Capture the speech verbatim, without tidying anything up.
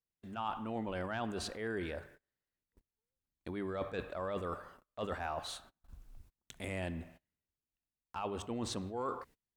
not normally around this area. And we were up at our other other house, and I was doing some work